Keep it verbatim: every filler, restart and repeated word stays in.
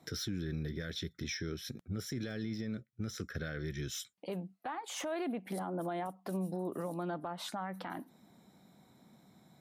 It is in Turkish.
tası üzerinde gerçekleşiyor. Nasıl ilerleyeceğine nasıl karar veriyorsun? E, ben şöyle bir planlama yaptım bu romana başlarken.